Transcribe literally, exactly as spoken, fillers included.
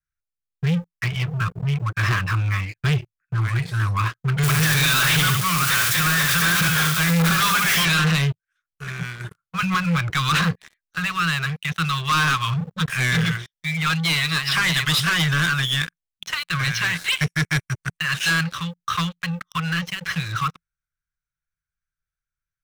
เฮ้ย ไอ เอฟ แบบไม่อดอาหารทำไงเฮ้ยทำไมอะไรวะมันมันคืออะไรใช่ไหมใช่ไหมมันคืออะไรเออมันมันเหมือนกับว่าเขาเรียกว่าอะไรนะเกสโนวาแบบเออคือย้อนแย้งอ่ะใช่แต่ไม่ใช่นะอะไรเงี้ยใช่แต่ไม่ใช่แต่อาจารย์เขาเขาเป็นคนน่าเชื่อถือเขา